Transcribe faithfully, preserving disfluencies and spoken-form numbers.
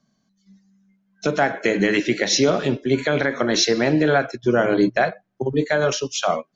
Tot acte d'edificació implica el reconeixement de la titularitat pública del subsòl.